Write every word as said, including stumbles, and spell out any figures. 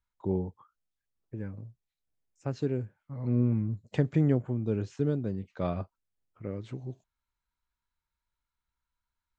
고 그냥 사실은 음 캠핑 용품들을 쓰면 되니까. 그래 가지고